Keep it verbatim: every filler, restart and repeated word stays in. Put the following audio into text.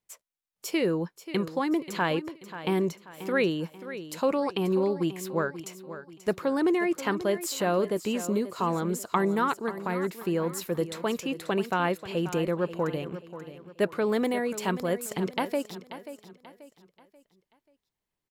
two. Employment type, and three. Total annual weeks worked. The preliminary templates show that these new columns are not required fields for the twenty twenty-five pay data reporting. The preliminary templates and F A Q